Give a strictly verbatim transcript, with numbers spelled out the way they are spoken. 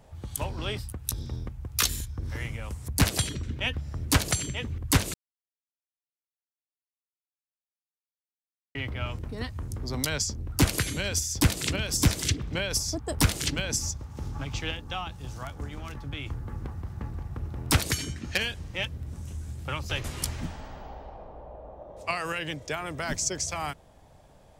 Bolt release. There you go. Hit. Hit. There you go. Get it? It was a miss. Miss. Miss. Miss. What the? Miss. Make sure that dot is right where you want it to be. Hit. Hit. But don't say. All right, Reagan. Down and back six times.